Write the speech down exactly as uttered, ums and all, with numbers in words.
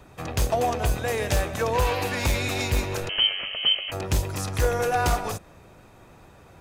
I wanna lay it at your feet. 'Cause girl, I was